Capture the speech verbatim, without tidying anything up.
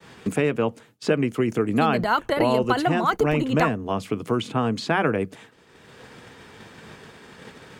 In Fayetteville, seventy-three thirty-nine, while the tenth-ranked men lost for the first time Saturday.